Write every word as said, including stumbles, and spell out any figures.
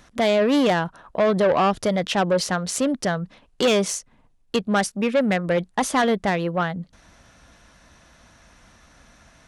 Diarrhea, although often a troublesome symptom, is, it must be remembered, a salutary one.